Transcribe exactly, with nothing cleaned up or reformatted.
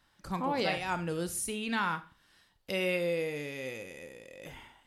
konkurrere oh, ja. om noget senere. Øh,